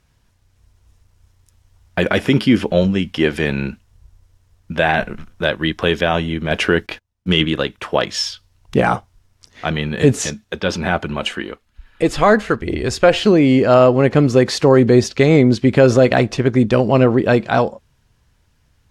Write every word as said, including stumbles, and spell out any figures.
I, I think you've only given that that replay value metric maybe like twice. Yeah. I mean, it, it's, it, it doesn't happen much for you. It's hard for me, especially uh, when it comes like story-based games, because like I typically don't want to re- like I'll